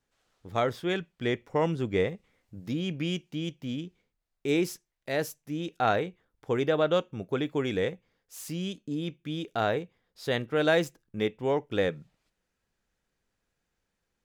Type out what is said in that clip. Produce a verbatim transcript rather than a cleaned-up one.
virtual প্লেটফৰ্মযোগে ডিবিটিটি-এইচএছটিআই ফৰিদাবাদত মুকলি কৰিলে CEPI centralised network লেব